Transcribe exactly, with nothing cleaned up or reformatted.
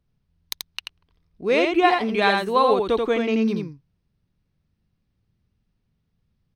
Weedua nduadzewa wɔ tokura n'enyim.